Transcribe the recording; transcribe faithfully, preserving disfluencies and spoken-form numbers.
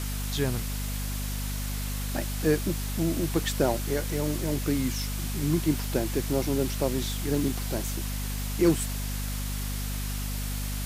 de género? Bem, uh, o, o, o Paquistão é, é, um, é um país muito importante, é que nós não damos talvez grande importância. É o